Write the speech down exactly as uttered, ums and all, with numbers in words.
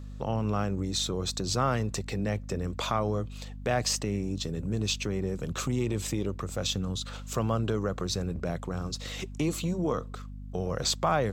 online resource designed to connect and empower backstage and administrative and creative theater professionals from underrepresented backgrounds. If you work or aspire